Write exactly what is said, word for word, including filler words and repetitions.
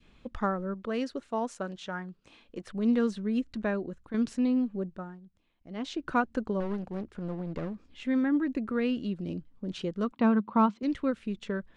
The parlour blazed with fall sunshine, its windows wreathed about with crimsoning woodbine, and as she caught the glow and glint from the window, she remembered the grey evening when she had looked out across into her future